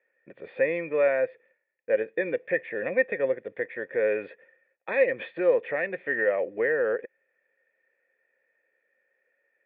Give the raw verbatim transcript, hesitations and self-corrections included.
It's the same glass that is in the picture. And I'm going to take a look at the picture because I am still trying to figure out where